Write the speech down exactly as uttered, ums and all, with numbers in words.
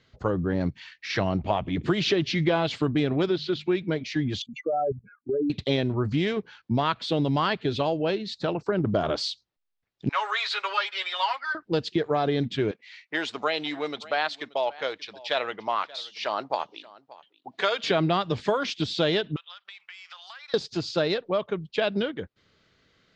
program, Sean Poppe. Appreciate you guys for being with us this week. Make sure you subscribe, rate, and review. Mox on the mic, as always. Tell a friend about us. No reason to wait any longer. Let's get right into it. Here's the brand new women's basketball coach of the Chattanooga Mocs, Sean Poppe. Well, Coach, I'm not the first to say it, but let me be the latest to say it. Welcome to Chattanooga.